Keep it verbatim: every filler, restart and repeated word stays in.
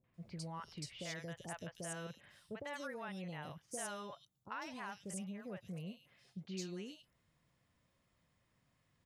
to want to share this episode with everyone you know. So I have sitting here with me Julie,